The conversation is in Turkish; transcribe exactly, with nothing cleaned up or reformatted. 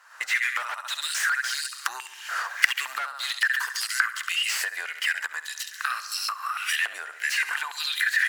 Cebime attığımı sanki bu budumdan bir et koparır gibi hissediyorum kendime dedi. Allah Allah. Veremiyorum dedi. Cemile o kadar kötü bir